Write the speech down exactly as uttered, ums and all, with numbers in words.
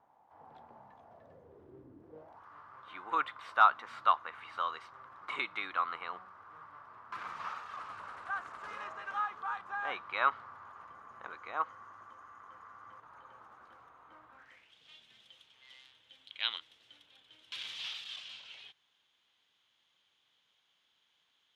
You would start to stop if you saw this dude on the hill. There you go. There we go. Come on.